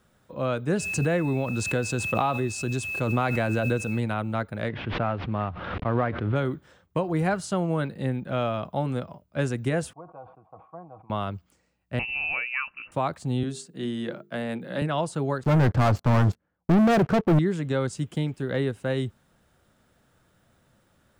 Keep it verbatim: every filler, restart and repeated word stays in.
Uh, this today we won't discuss this, but obviously just because my guy's out doesn't mean I'm not going to exercise my, my right to vote. But we have someone in uh, on the as a guest with us. It's a friend of mine, and Fox News. He and and also works under Todd Starnes. We met a couple of years ago as he came through A F A.